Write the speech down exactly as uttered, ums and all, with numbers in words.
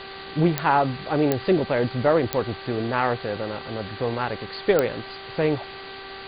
we have, I mean, in single player, it's very important to a narrative and a, and a dramatic experience. Saying